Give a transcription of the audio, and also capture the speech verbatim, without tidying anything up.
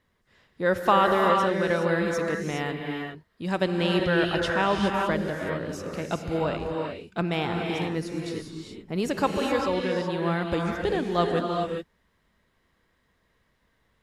Your father is a widower, he's a good man. You have a neighbor, a childhood friend of yours, okay, a boy, a man, his name is Ujin. And he's a couple years older than you are, but you've been in love with